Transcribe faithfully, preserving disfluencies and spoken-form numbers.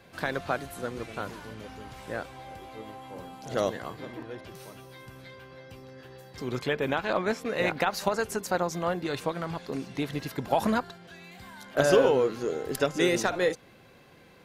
keine Party zusammen geplant. Ja. Ich auch. Ja. So, das klärt ihr nachher am besten. Äh, ja. Gab es Vorsätze zweitausendneun, die ihr euch vorgenommen habt und definitiv gebrochen habt? Ach so, ähm, ich dachte... Nee, ich habe mir...